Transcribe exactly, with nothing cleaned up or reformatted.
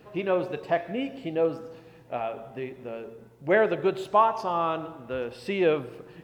He knows the technique. He knows uh, the, the where the good spots on the Sea of